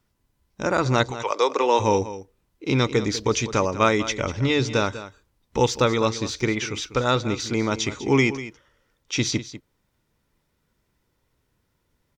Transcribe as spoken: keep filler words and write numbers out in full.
Raz nakúkla dobrolohov, inokedy spočítala vajíčka v hniezdach, postavila si skrýšu z prázdnych slímačích ulít, či si